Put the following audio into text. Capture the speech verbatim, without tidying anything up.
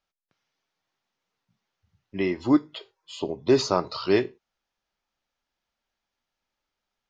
Les voûtes sont décintrées.